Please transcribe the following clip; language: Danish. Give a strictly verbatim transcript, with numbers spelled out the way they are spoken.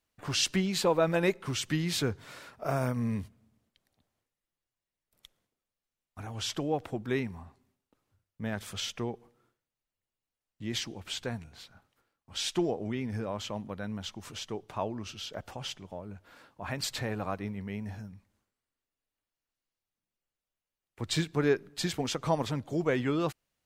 kunne spise, og hvad man ikke kunne spise. Um, og der var store problemer med at forstå Jesu opstandelse. Og stor uenighed også om, hvordan man skulle forstå Paulus' apostelrolle og hans taleret ind i menigheden. På, tids, på det tidspunkt så kommer der sådan en gruppe af jøder